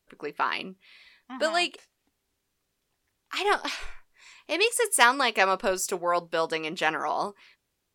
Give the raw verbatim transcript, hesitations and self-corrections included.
perfectly fine. Uh-huh. But, like, I don't... It makes it sound like I'm opposed to world building in general.